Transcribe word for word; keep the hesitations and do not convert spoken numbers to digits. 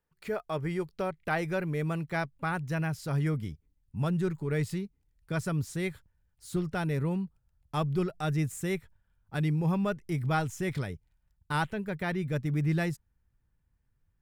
मुख्य अभियुक्त टाइगर मेमनका पाँचजना सहयोगी मन्जुर कुरैसी, कसम सेख, सुल्तान ए रोम, अब्दुल अजिज सेख अनि मुहम्मद इकबाल सेखलाई आतङ्ककारी गतिविधिलाई